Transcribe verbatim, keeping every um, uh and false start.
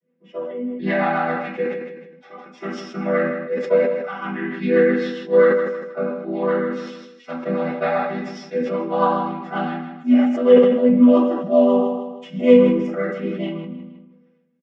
Yeah, I think it it's somewhere. It's like a hundred years worth of wars, something like that. It's it's a long time. Yeah, so like, like multiple kings are taking